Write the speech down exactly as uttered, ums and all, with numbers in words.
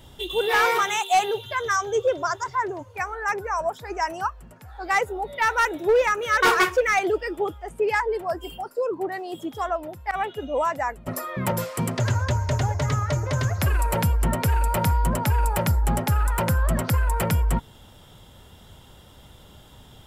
ঘুরলাম, মানে এই লুকটার নাম দিয়েছি বাতাসা লুক। কেমন লাগছে অবশ্যই জানিও। তো গাইস মুখটা আবার ধুই, আমি আর পারছি না এই লুকে ঘুরতে, সিরিয়াসলি বলছি, প্রচুর ঘুরে নিয়েছি। চলো মুখটা আবার একটু ধোয়া যাক।